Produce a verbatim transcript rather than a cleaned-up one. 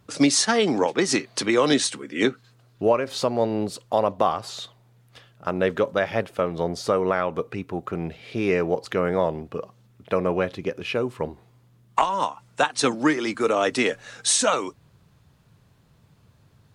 worth me saying, Rob, is it, to be honest with you? What if someone's on a bus and they've got their headphones on so loud that people can hear what's going on but don't know where to get the show from? Ah, that's a really good idea. So,